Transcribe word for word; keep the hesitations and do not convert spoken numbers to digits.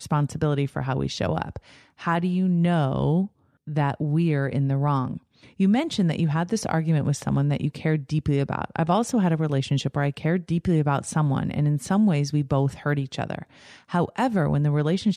responsibility for how we show up. How do you know that we're in the wrong? You mentioned that you had this argument with someone that you cared deeply about. I've also had a relationship where I cared deeply about someone, and in some ways we both hurt each other. However, when the relationship